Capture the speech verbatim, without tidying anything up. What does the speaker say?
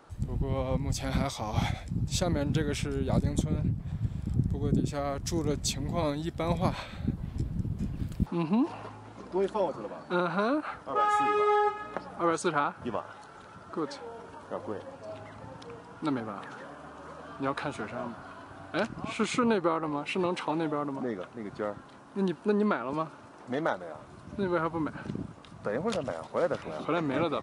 不过目前还好。下面这个是亚丁村，不过底下住的情况一般化。嗯哼，东西放过去了吧？嗯哼，二百四一把。二百四啥？一把。Good。有点贵。那没办法，你要看雪山吗？哎，是是那边的吗？是能朝那边的吗？那个那个尖儿。那你那你买了吗？没买的呀。那边还不买？等一会儿再买啊，回来再说呀。回来没了的。